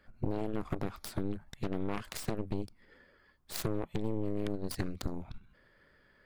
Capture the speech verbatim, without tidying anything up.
Neil Robertson et Mark Selby sont éliminés au deuxième tour.